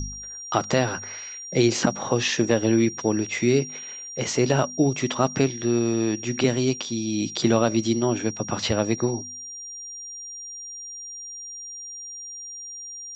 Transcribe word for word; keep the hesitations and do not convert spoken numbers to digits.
à terre et il s'approche vers lui pour le tuer. Et c'est là où tu te rappelles de, du guerrier qui, qui leur avait dit non, je vais pas partir avec vous.